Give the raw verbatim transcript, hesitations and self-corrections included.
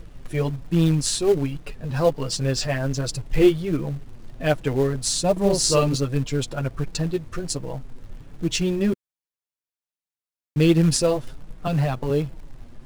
Field being so weak and helpless in his hands as to pay you, afterwards, several sums of interest on a pretended principal, which he knew made himself, unhappily,